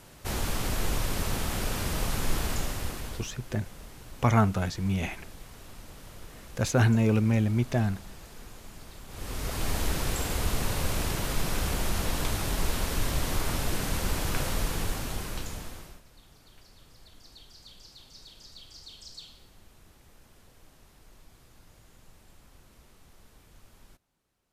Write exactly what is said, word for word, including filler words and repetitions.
sitten parantaisi miehen. Tässähän ei ole meille mitään